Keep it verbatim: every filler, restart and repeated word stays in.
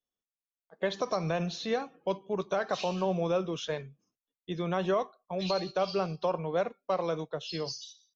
Aquesta tendència pot portar cap a un nou model docent i donar lloc a un veritable entorn obert per a l'educació.